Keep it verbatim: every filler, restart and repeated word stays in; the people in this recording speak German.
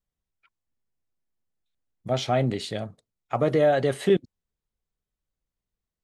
Wahrscheinlich, ja. Aber der, der Film,